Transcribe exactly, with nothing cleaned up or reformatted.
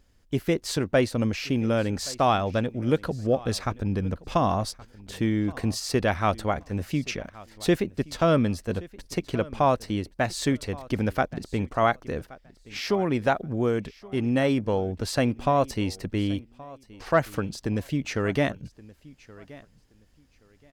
If it's sort of based on a machine learning style, then it will look at what has happened in the past to consider how to act in the future. So if it determines that a particular party is best suited, given the fact that it's being proactive, surely that would enable the same parties to be preferenced in the future again.